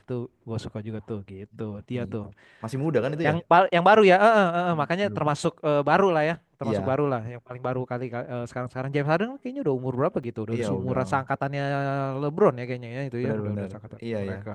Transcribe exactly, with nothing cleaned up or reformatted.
tuh gue suka juga tuh gitu. Dia hmm. tuh masih muda kan itu yang ya? Ba- yang baru ya, uh, uh, uh, makanya hmm. termasuk uh, baru lah ya, termasuk yeah. baru lah, yang paling baru kali uh, sekarang-sekarang. James Harden kayaknya udah umur berapa gitu, udah yeah, seumuran seangkatannya LeBron ya kayaknya ya itu ya. Benar, udah, udah iya iya.